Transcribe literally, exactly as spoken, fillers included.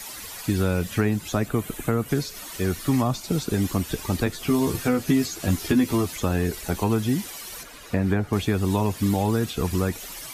He's a trained psychotherapist. He has two masters in cont contextual therapies and clinical psy psychology, and therefore she has a lot of knowledge of like